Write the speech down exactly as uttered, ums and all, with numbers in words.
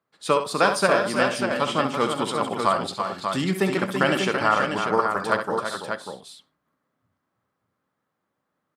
So, so that said, you mentioned, you touched on code schools a couple of times. Do you think an apprenticeship pattern would work for tech roles?